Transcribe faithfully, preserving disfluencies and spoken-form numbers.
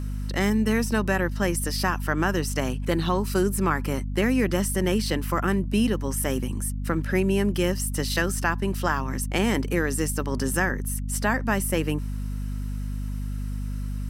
And there's no better place to shop for Mother's Day than Whole Foods Market. They're your destination for unbeatable savings, from premium gifts to show-stopping flowers and irresistible desserts. Start by saving